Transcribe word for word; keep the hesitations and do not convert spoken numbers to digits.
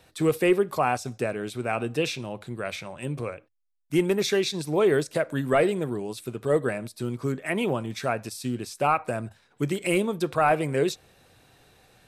to a favored class of debtors without additional congressional input. The administration's lawyers kept rewriting the rules for the programs to include anyone who tried to sue to stop them, with the aim of depriving those